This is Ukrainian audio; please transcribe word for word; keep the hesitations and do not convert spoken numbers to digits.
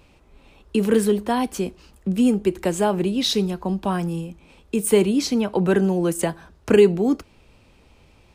І в результаті він підказав рішення компанії, і це рішення обернулося прибутком